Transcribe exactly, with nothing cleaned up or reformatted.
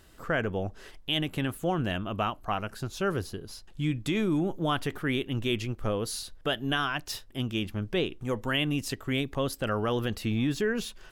credible, and it can inform them about products and services. You do want to create engaging posts, but not engagement bait. Your brand needs to create posts that are relevant to users,